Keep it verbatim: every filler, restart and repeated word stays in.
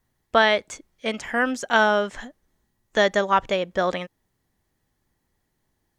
But in terms of the dilapidated building,